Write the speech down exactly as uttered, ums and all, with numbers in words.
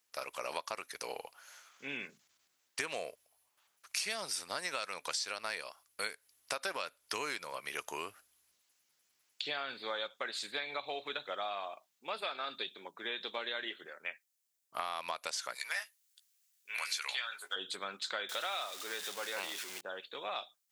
ってあるから分かるけど、うん、でもケアンズ何があるのか知らないよ。え、例えばどういうのが魅力？ケアンズはやっぱり自然が豊富だから、まずは何といってもグレートバリアリーフだよね。ああ、まあ確かにね、もちろん、うん、ケアンズが一番近いからグレートバリアリーフ見たい人は